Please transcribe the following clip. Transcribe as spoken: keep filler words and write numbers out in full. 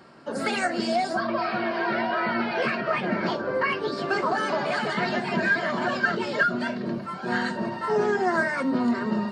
There he is.